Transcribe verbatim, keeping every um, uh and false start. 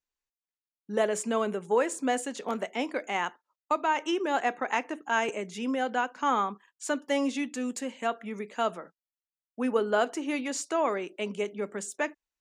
Let us know in the voice message on the Anchor app or by email at proactiveeye at gmail dot com some things you do to help you recover. We would love to hear your story and get your perspective